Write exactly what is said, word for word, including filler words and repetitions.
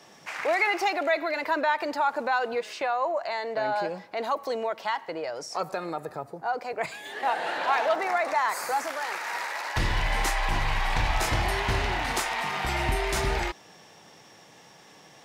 We're going to take a break. We're going to come back and talk about your show and uh, and hopefully more cat videos. I've done another couple. Okay, great. All right, we'll be right back. Russell Brand.